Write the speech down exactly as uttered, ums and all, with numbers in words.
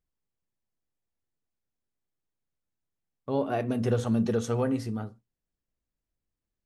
Oh, eh, mentiroso, mentiroso, es buenísima.